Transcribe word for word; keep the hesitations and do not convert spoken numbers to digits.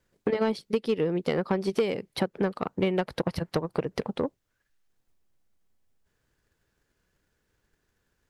お願いできるみたいな感じで、チャット、なんか連絡とかチャットが来るってこと？